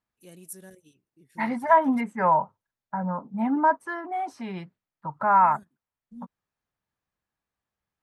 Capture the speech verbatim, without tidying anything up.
やりづらい風やりづらいんになってきですよ。あの、年末年始とか、はい。うん。